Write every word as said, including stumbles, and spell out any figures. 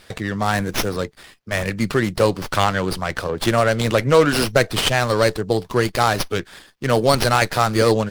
of your mind that says, like, man, it'd be pretty dope if Conor was my coach. You know what I mean? Like, no disrespect to Chandler, right? They're both great guys, but, you know, one's an icon, the other one